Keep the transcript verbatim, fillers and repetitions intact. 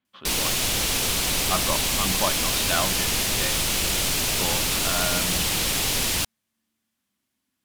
I've got, I'm quite nostalgic for the game, but um,